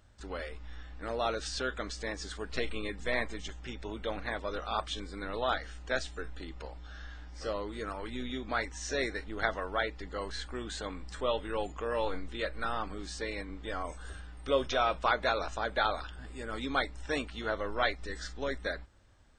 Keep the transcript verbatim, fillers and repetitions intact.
way. In a lot of circumstances, we're taking advantage of people who don't have other options in their life, desperate people. So, you know, you, you might say that you have a right to go screw some twelve-year-old girl in Vietnam who's saying, you know, blowjob, five dollar, five dollar. You know, you might think you have a right to exploit that